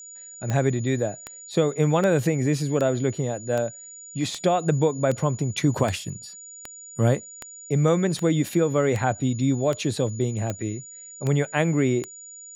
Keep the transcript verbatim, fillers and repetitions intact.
I'm happy to do that. So in one of the things, this is what I was looking at, the you start the book by prompting two questions, right? In moments where you feel very happy, do you watch yourself being happy? And when you're angry,